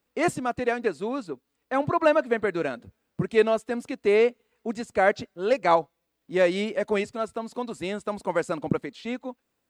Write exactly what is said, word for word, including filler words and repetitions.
esse material em desuso é um problema que vem perdurando, porque nós temos que ter o descarte legal. E aí é com isso que nós estamos conduzindo, estamos conversando com o prefeito Chico,